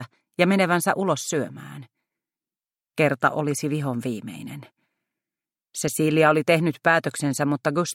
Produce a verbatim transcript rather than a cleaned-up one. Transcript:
ja menevänsä ulos syömään. Kerta olisi vihon viimeinen. Cecilia oli tehnyt päätöksensä, mutta Gustav